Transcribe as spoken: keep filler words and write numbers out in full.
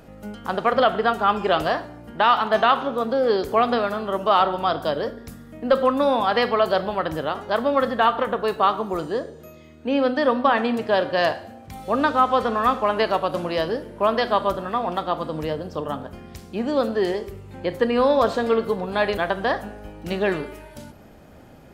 அந்த படத்தில் அப்படி தான் காமிக்கிறாங்க. டா அந்த டாக்டருக்கு வந்து குழந்தை வேணும்னு ரொம்ப ஆர்வமாக இருக்கார். இந்த பொண்ணும் அதே போல் கர்ப்பம் அடைஞ்சிடறான். கர்ப்பம் அடைஞ்சு டாக்டர்கிட்ட போய் பார்க்கும் பொழுது, நீ வந்து ரொம்ப அனீமிக்காக இருக்க, ஒன்றை காப்பாற்றணுன்னா குழந்தைய காப்பாற்ற முடியாது, குழந்தைய காப்பாற்றணுன்னா ஒன்றை காப்பாற்ற முடியாதுன்னு சொல்கிறாங்க. இது வந்து எத்தனையோ வருஷங்களுக்கு முன்னாடி நடந்த நிகழ்வு.